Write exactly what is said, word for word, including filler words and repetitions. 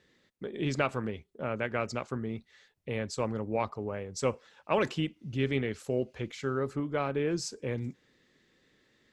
he's not for me. Uh, that God's not for me. And so I'm going to walk away. And so I want to keep giving a full picture of who God is. And